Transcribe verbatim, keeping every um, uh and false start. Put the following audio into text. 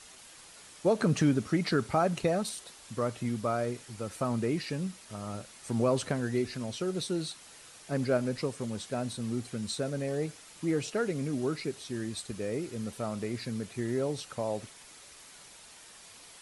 Welcome to the Preacher Podcast, brought to you by the Foundation uh, from Wells Congregational Services. I'm John Mitchell from Wisconsin Lutheran Seminary. We are starting a new worship series today in the Foundation materials called